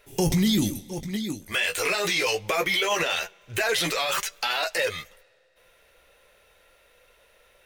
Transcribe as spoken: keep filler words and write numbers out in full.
Opnieuw, opnieuw. Met Radio Babylona duizend acht A M.